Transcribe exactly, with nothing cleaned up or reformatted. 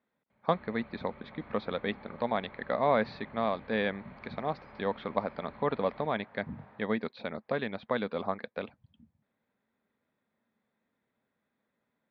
Hanke võitis hoopis Küprosele peitunud omanikega A S Signaal D M, kes on aastate jooksul vahetanud korduvalt omanikke ja võidutsenud Tallinnas paljudel hangetel.